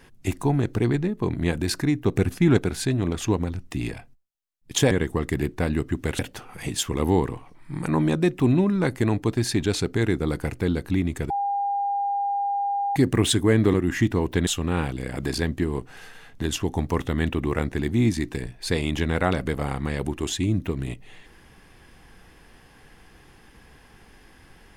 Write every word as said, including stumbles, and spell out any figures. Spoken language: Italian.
e, come prevedevo, mi ha descritto per filo e per segno la sua malattia. C'era qualche dettaglio più certo, è il suo lavoro, ma non mi ha detto nulla che non potessi già sapere dalla cartella clinica che, proseguendo, l'ho riuscito a ottenere personale, ad esempio del suo comportamento durante le visite, se in generale aveva mai avuto sintomi.